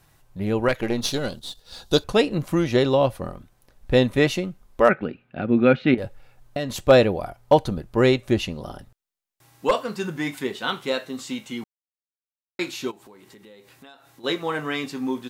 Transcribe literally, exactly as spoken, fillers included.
Neil Record Insurance, the Clayton Frugier Law Firm, Penn Fishing, Berkeley, Abu Garcia, and Spiderwire, Ultimate Braid Fishing Line. Welcome to The Big Fish. I'm Captain C T. Great show for you today. Now, late morning rains have moved us